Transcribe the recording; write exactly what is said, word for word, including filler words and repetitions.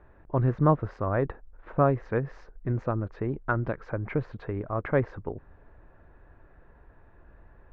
On his mother's side, phthisis, insanity, and eccentricity are traceable.